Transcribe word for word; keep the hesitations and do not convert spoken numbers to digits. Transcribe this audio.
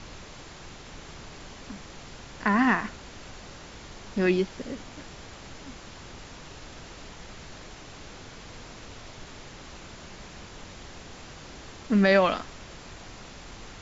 啊，有意思。没有了。